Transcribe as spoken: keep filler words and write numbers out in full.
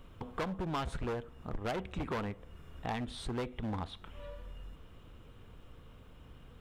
Come to mask layer, right click on it and select mask.